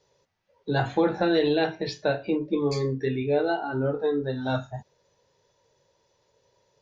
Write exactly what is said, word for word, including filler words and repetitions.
La fuerza de enlace está íntimamente ligada al orden de enlace.